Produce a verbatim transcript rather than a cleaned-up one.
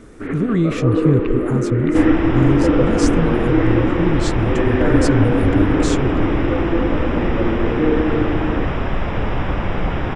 The variation here per azimuth is less than it had been previously to a passing the Adriatic Circle.